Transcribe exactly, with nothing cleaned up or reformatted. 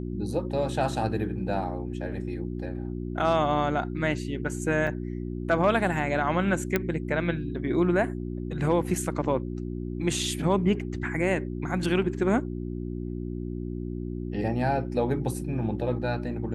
بالظبط، هو شعشع دري بندع ومش عارف ايه وبتاع. اه اه لا ماشي بس آه، طب هقول لك على حاجه، لو عملنا سكيب للكلام اللي بيقوله ده اللي هو فيه السقطات، مش هو بيكتب حاجات محدش غيره بيكتبها؟ يعني هت- لو جيت بصيت من المنطلق ده هتلاقي إن كل